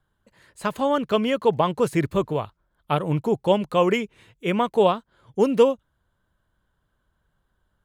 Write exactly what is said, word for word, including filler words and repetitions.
ᱥᱟᱯᱷᱟᱣᱟᱱ ᱠᱟᱹᱢᱤᱭᱟᱹ ᱠᱚ ᱵᱟᱝᱠᱚ ᱥᱤᱨᱯᱷᱟᱹ ᱠᱚᱣᱟ ᱟᱨ ᱩᱱᱠᱩ ᱠᱚᱢ ᱠᱟᱹᱣᱰᱤ ᱮᱢᱟᱠᱚᱣᱟ ᱩᱱᱫᱚ